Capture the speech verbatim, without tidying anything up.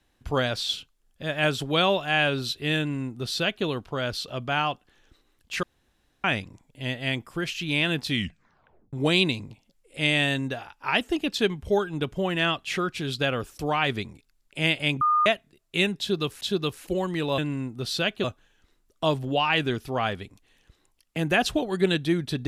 press, as well as in the secular press, about church dying and, and Christianity waning. And I think it's important to point out churches that are thriving and, and get into the to the formula in the secular of why they're thriving. And that's what we're going to do today.